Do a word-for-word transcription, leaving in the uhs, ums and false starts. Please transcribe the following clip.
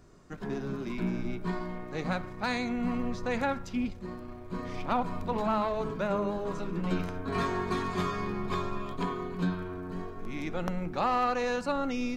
They have fangs, they have teeth, shout the loud bells of Neath. Even God is uneasy.